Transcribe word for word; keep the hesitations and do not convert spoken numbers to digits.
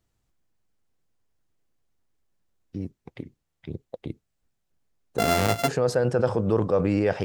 اكيد اكيد اكيد اكيد. طب ما ينفعش مثلا انت تاخد دور قبيح